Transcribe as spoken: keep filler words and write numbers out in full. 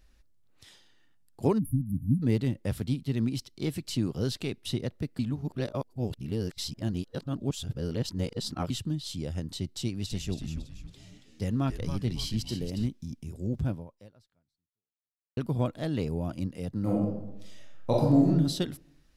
Grunden til, at vi vil med det, er fordi det er det mest effektive redskab til at begille hugla og ordilede xierne, at man udsavadlas nationalisme, siger han til tv-stationen. Danmark er et af de sidste lande i Europa, hvor aldersgrænsen alkohol er lavere end atten år. Og kommunen har selv